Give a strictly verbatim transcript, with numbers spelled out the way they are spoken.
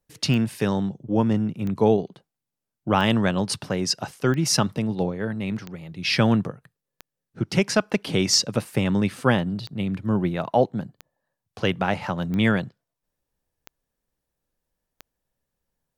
fifteen film Woman in Gold. Ryan Reynolds plays a thirty-something lawyer named Randy Schoenberg, who takes up the case of a family friend named Maria Altman, played by Helen Mirren.